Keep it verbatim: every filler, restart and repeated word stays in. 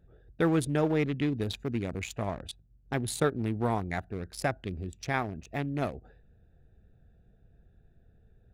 There was no way to do this for the other stars. I was certainly wrong after accepting his challenge, and no,